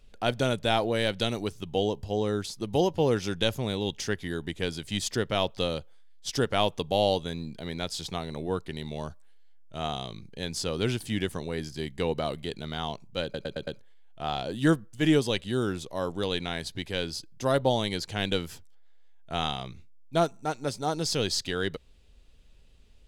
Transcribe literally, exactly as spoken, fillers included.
I've done it that way. I've done it with the bullet pullers. The bullet pullers are definitely a little trickier because if you strip out the strip out the ball, then I mean that's just not going to work anymore. Um, and so there's a few different ways to go about getting them out. But uh, your videos like yours are really nice because dry balling is kind of um, not not not necessarily scary, but